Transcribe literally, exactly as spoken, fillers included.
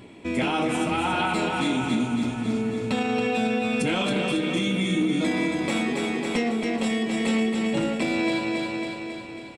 Gotta find you. Tell him to leave you alone.